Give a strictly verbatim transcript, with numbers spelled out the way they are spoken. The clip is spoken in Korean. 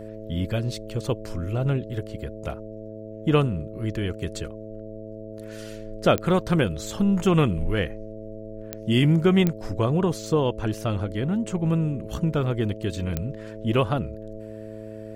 이간시켜서 분란을 일으키겠다, 이런 의도였겠죠. 자, 그렇다면 선조는 왜 임금인 국왕으로서 발상하기에는 조금은 황당하게 느껴지는 이러한